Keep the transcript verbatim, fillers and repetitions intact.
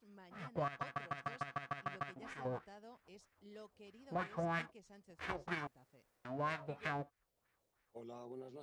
mañana otros dos, y lo que ya se ha notado es lo querido que es Quique Sánchez Flores en Getafe. Hola, buenas noches.